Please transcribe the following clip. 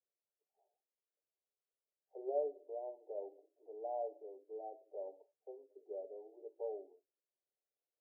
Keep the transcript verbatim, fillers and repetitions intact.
A large brown dog and a larger black dog playing together with a ball.